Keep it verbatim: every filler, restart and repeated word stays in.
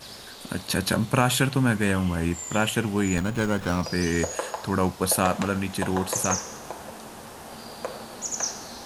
अच्छा अच्छा, पराशर तो मैं गया हूँ भाई। पराशर वही है ना जगह जहाँ पे थोड़ा ऊपर साथ, मतलब नीचे रोड से साथ।